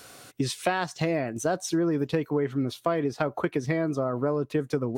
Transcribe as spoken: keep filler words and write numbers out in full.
He's fast hands. That's really the takeaway from this fight, is how quick his hands are relative to the